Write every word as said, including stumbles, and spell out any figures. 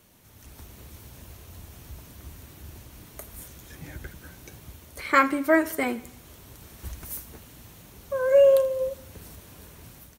Happy birthday. Happy birthday.